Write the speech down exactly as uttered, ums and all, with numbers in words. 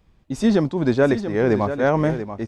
Ici, je me trouve déjà à l'extérieur de ma ferme et